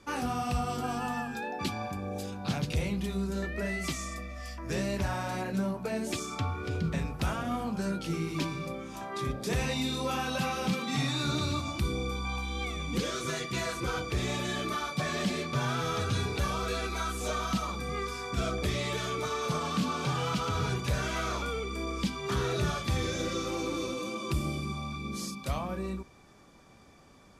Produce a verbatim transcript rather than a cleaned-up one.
I came to the place that I know best and found the key to tell you I love you. Music is my pen and my paper, the note in my song, the beat of my heart. Girl, I love you. Started